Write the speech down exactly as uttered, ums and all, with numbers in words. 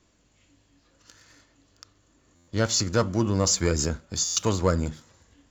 я всегда буду на связи если что звони